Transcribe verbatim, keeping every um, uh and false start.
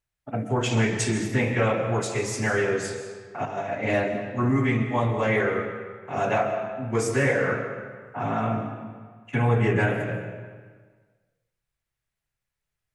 unfortunately, to think of worst case scenarios uh, and removing one layer uh, that was there um, can only be a benefit.